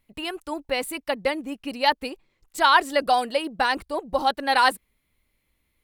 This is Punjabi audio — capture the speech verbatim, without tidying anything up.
ਏ ਟੀ ਐੱਮ ਤੋਂ ਪੈਸੇ ਕੱਢਣ ਦੀ ਕਿਰਿਆ 'ਤੇ ਚਾਰਜ ਲਗਾਉਣ ਲਈ ਬੈਂਕ ਤੋਂ ਬਹੁਤ ਨਾਰਾਜ਼